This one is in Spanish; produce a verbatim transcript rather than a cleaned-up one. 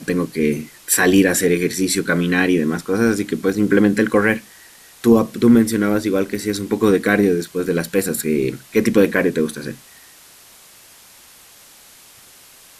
tengo que salir a hacer ejercicio, caminar y demás cosas, así que pues simplemente el correr. Tú, tú mencionabas igual que si es un poco de cardio después de las pesas. ¿Qué, qué tipo de cardio te gusta hacer?